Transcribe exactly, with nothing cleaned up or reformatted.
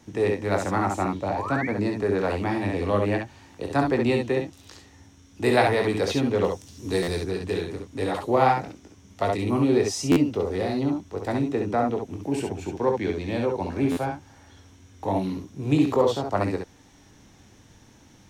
de, de la Semana Santa, están pendientes de las imágenes de gloria, están pendientes de la rehabilitación de, los, de, de, de, de, de la cual patrimonio de cientos de años, pues están intentando, incluso con su propio dinero, con rifa, con mil cosas para intentar.